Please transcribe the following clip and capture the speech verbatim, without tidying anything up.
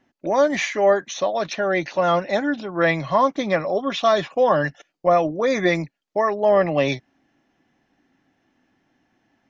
One short, solitary clown entered the ring honking an oversized horn while waving forlornly.